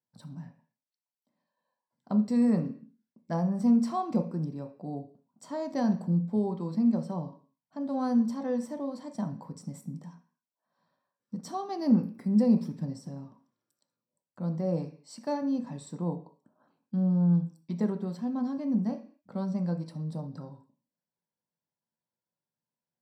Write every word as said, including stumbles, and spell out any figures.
정말. 아무튼 난생 처음 겪은 일이었고 차에 대한 공포도 생겨서 한동안 차를 새로 사지 않고 지냈습니다. 처음에는 굉장히 불편했어요. 그런데 시간이 갈수록 음, 이대로도 살만하겠는데? 그런 생각이 점점 더